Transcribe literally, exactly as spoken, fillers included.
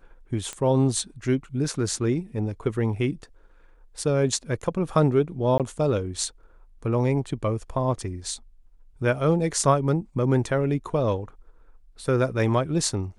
whose fronds drooped listlessly in the quivering heat, surged a couple of hundred wild fellows, belonging to both parties, their own excitement momentarily quelled, so that they might listen